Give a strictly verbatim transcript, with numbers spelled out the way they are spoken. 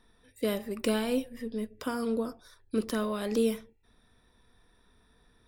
vya vigae vimepangwa mtawalia.